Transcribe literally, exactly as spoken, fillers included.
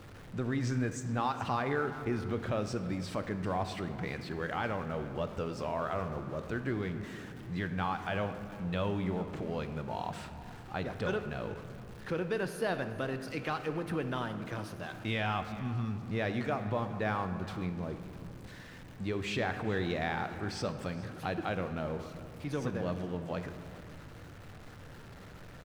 The reason it's not higher is because of these fucking drawstring pants you're wearing. I don't know what those are. I don't know what they're doing. You're not, I don't know you're pulling them off. I yeah, don't know. Could have been a seven, but it's it got it went to a nine because of that. Yeah, mm-hmm. yeah, you got bumped down between like, yo Shaq, where you at, or something. I I don't know. He's over Some there. level of like. A,